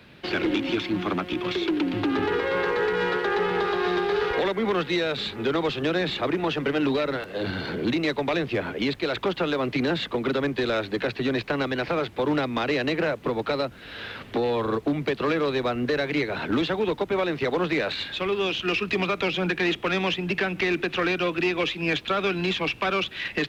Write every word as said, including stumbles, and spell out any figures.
Servicios informativos. Hola, muy buenos días de nuevo, señores. Abrimos en primer lugar eh, línea con Valencia. Y es que las costas levantinas, concretamente las de Castellón, están amenazadas por una marea negra provocada por un petrolero de bandera griega. Luis Agudo, COPE Valencia, buenos días. Saludos. Los últimos datos de que disponemos indican que el petrolero griego siniestrado, el Nisos Paros, está